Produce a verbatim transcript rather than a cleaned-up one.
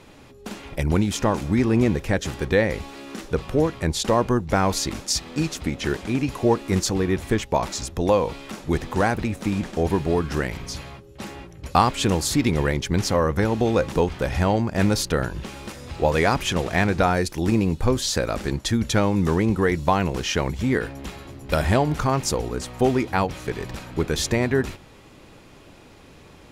And when you start reeling in the catch of the day, the port and starboard bow seats each feature eighty quart insulated fish boxes below with gravity feed overboard drains. Optional seating arrangements are available at both the helm and the stern, while the optional anodized leaning post setup in two-tone marine-grade vinyl is shown here. The helm console is fully outfitted with a standard